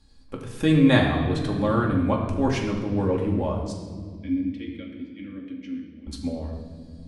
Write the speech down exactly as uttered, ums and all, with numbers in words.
But the thing now was to learn in what portion of the world he was, and then take up his interrupted journey once more.